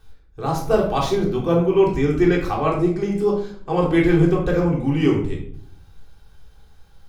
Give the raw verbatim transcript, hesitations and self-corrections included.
রাস্তার পাশের দোকানগুলোর তেলতেলে খাবার দেখলেই তো আমার পেটের ভেতরটা কেমন গুলিয়ে ওঠে।